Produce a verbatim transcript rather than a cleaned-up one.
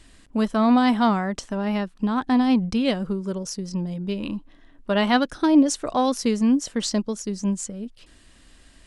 With all my heart, though I have not an idea who little Susan may be, but I have a kindness for all Susans, for simple Susan's sake.